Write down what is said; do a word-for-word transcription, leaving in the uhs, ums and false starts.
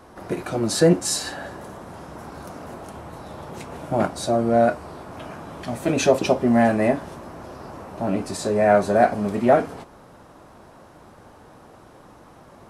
A bit of common sense. Right, so uh, I'll finish off chopping around there. Don't need to see hours of that on the video.